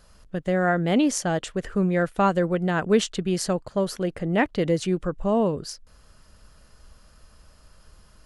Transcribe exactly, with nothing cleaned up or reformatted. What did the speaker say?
But there are many such with whom your father would not wish to be so closely connected as you propose.